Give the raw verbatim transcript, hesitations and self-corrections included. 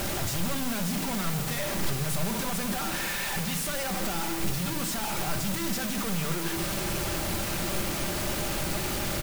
自分が事故なんて皆さん思ってませんか？実際あった自動車自転車事故による